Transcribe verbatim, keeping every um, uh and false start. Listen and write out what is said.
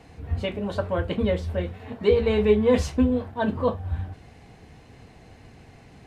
Isipin mo sa fourteen years, pre. Di eleven years yung ano ko.